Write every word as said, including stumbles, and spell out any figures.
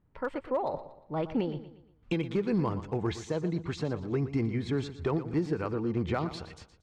Perfect role, like me. In a given month, over seventy percent of LinkedIn users don't visit other leading job sites.